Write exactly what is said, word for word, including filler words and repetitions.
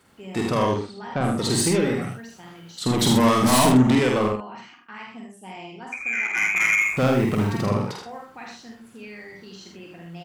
nittiotal fantasy-serierna. Som liksom var en stor del av Sverige på nittiotalet.